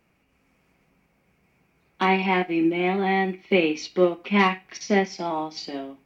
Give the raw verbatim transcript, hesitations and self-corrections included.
I have email and Facebook access also.